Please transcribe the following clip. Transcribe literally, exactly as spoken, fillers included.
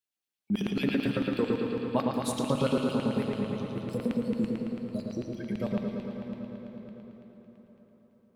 మెరుగైన ధరలతో మా కస్టమర్లకు నాకు